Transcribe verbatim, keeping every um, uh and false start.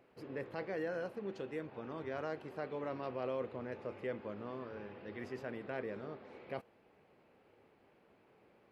Destaca ya desde hace mucho tiempo, ¿no? Que ahora quizá cobra más valor con estos tiempos, ¿no? De, de crisis sanitaria, ¿no? Que